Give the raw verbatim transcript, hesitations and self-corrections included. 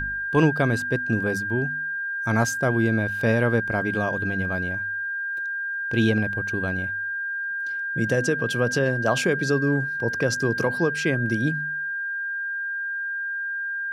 ponúkame spätnú väzbu a nastavujeme férové pravidlá odmeňovania. Príjemné počúvanie. Vítajte, počúvate ďalšiu epizódu podcastu o trochu lepšie em dé.